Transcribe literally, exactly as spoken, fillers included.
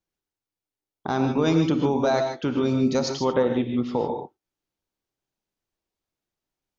I'm going to go back to doing just what I did before.